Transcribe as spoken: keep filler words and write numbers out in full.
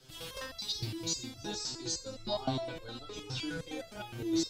So you can see this is the line that we're looking through here.